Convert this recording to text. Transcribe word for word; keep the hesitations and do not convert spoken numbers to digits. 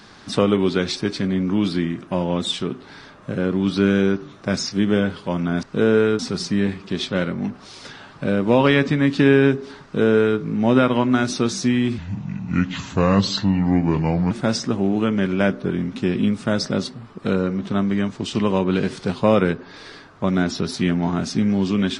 سال گذشته چنین روزی آغاز شد، روز تصویب قانون اساسی کشورمون. واقعیت اینه که ما در قانون اساسی یک فصل رو به نام فصل حقوق ملت داریم که این فصل از میتونم بگم فصول قابل افتخار قانون اساسی ما هست. این موضوع نشان